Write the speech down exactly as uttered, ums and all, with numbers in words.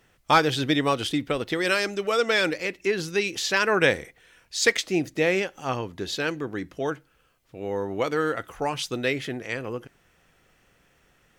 Hi, this is meteorologist Steve Pelletieri, and I am the weatherman. It is the Saturday, sixteenth day of December report for weather across the nation, and a look